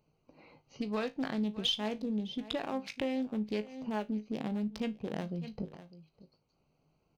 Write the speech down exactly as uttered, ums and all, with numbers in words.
Sie wollten eine bescheidene Hütte aufstellen und jetzt haben sie einen Tempel errichtet.